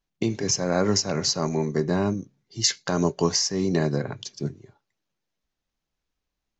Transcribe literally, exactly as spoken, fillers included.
این پسره رو سر و سامون بدم هیچ غم و غصه ای ندارم تو دنیا.